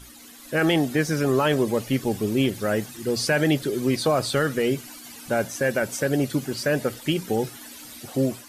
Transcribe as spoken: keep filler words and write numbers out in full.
I mean, this is in line with what people believe, right? Those seventy-two, we saw a survey that said that seventy-two percent of people who